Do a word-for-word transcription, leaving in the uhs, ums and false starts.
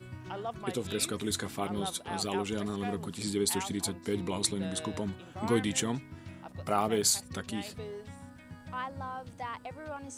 Je to v grécko-katolícka farnosť založená v roku devätnásťstoštyridsaťpäť blahoslavným biskupom Gojdičom práve z takých